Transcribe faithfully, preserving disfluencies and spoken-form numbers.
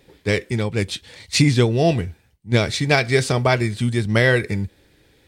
that, you know, that she's your woman. Now, she's not just somebody that you just married and